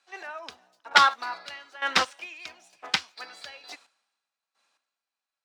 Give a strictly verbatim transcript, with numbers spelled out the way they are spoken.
You know about my plans and my schemes.